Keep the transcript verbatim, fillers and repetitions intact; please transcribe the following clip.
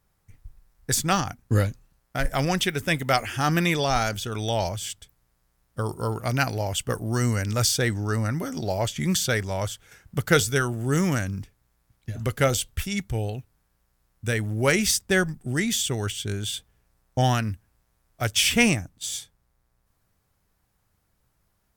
It's not. Right. I, I want you to think about how many lives are lost, or, or not lost, but ruined. Let's say ruined. Well, lost, you can say lost, because they're ruined yeah. because people, they waste their resources on a chance